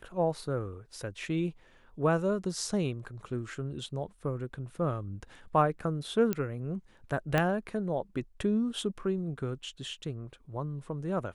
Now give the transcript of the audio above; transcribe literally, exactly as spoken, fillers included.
also, said she, whether the same conclusion is not further confirmed by considering that there cannot be two supreme goods distinct one from the other.